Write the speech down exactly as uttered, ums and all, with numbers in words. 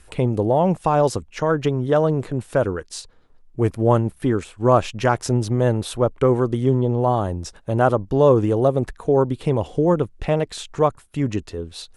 came the long files of charging, yelling Confederates. With one fierce rush, Jackson's men swept over the Union lines, and at a blow the eleventh Corps became a horde of panic-struck fugitives.